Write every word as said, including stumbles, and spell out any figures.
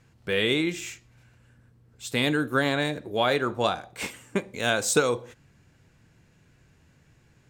beige, standard granite, white, or black. Yeah, so